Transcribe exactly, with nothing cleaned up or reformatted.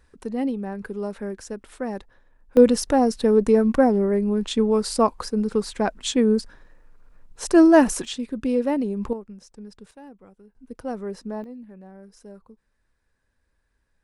that any man could love her except Fred, who had espoused her with the umbrella ring when she wore socks and little strapped shoes, still less that she could be of any importance to Mister Fairbrother, the cleverest man in her narrow circle.